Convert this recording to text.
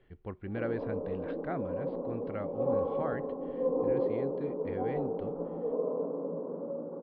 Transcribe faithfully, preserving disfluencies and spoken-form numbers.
eh, por primera vez ante las cámaras contra Owen Hart en el siguiente evento.